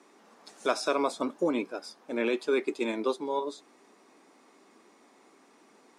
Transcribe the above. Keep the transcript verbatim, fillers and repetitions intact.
Las armas son únicas en el hecho de que tienen dos modos